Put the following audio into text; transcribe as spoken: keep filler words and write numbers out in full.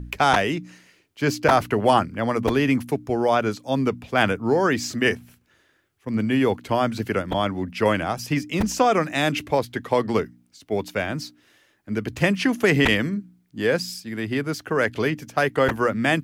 K, just after one. Now, one of the leading football writers on the planet, Rory Smith, from the New York Times, if you don't mind, will join us. His insight on Ange Postecoglou, sports fans, and the potential for him, yes, you're going to hear this correctly, to take over at Man